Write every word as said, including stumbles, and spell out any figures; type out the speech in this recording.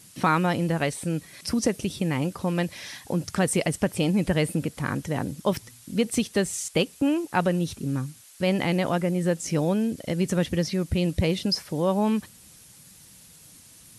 Pharmainteressen zusätzlich hineinkommen und quasi als Patienteninteressen getarnt werden. Oft wird sich das decken, aber nicht immer. Wenn eine Organisation, wie zum Beispiel das European Patients Forum,